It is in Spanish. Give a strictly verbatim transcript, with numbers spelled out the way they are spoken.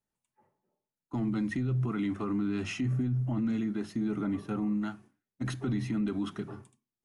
Convencido por el informe de Sheffield, O'Neill decide organizar una expedición de búsqueda.